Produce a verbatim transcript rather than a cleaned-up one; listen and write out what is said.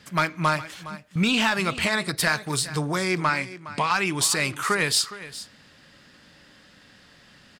My, my, my, me having a panic attack was the way my body was saying, Chris,